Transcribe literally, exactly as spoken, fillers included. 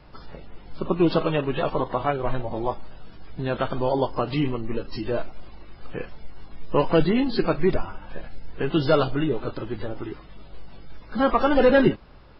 Seperti ucapannya Abu Ja'far At-Tahawi rahimahullah, menyatakan bahwa Allah qadimun bila tidak. Ya. Bahwa qadim sifat bid'ah. Ya. Dan itu zalah beliau, ketergelinciran beliau. Kenapa? Karena tidak ada dalil.